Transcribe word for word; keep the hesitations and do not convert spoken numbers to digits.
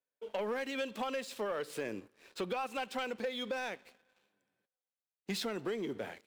already been punished for our sin. So God's not trying to pay you back. He's trying to bring you back.